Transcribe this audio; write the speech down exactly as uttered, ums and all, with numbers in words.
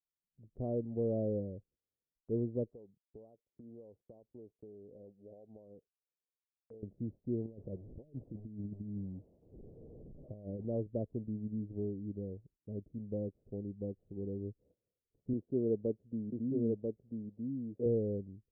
the time where I, uh, there was like a black female shoplifter at Walmart, and she's stealing like a bunch of D V Ds. Uh, and that was back when D V Ds were, you know, nineteen bucks, twenty bucks, or whatever. She was stealing a bunch of D V Ds, stealing a bunch of D V Ds, and